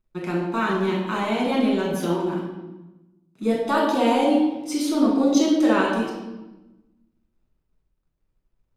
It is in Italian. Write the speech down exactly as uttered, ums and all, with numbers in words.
una campagna aerea nella zona. Gli attacchi aerei si sono concentrati